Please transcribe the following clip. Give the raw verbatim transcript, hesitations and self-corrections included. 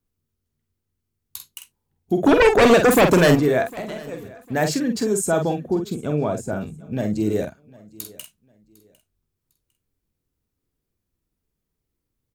Hukumar ƙwallon ƙafa ta Najeriya N F F na shirin canza sabon kocin 'yan wasan Najeriya.